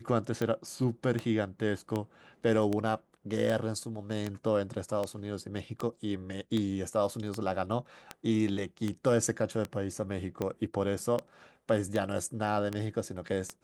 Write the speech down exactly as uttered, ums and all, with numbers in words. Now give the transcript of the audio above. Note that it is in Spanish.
antes era súper gigantesco, pero hubo una guerra en su momento entre Estados Unidos y México y, me- y Estados Unidos la ganó y le quitó ese cacho de país a México y por eso pues ya no es nada de México, sino que es